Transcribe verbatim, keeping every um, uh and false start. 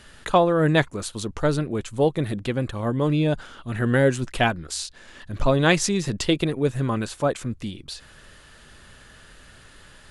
collar or necklace was a present which Vulcan had given to Harmonia on her marriage with Cadmus, and Polynices had taken it with him on his flight from Thebes.